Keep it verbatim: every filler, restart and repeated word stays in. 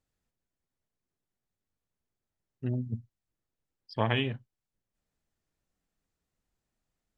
مم. صحيح.